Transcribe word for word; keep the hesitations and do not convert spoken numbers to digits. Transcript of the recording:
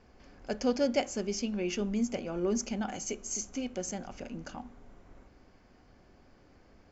A total debt servicing ratio means that your loans cannot exceed sixty percent of your income.